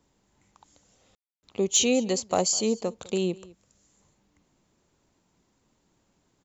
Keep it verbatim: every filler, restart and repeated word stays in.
включи деспасито клип